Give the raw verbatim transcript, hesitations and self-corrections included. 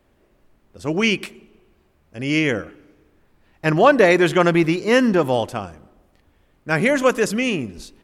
There's a week and a year. And one day there's going to be the end of all time. Now here's what this means.